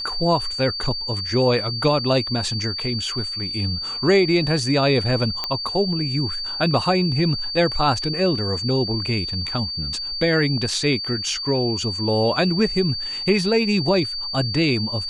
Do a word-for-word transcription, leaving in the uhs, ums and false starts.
quaffed their cup of joy, a godlike messenger came swiftly in, radiant as the eye of heaven, a comely youth, and behind him there passed an elder of noble gait and countenance, bearing the sacred scrolls of law, and with him his lady wife, a dame of